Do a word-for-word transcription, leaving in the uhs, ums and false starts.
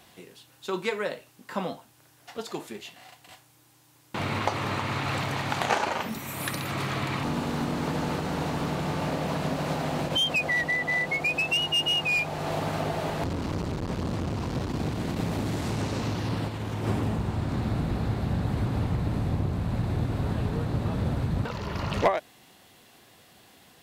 is. So get ready. Come on. Let's go fishing.